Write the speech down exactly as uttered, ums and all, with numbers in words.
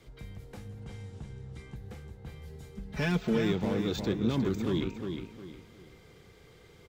Halfway of our list at number three.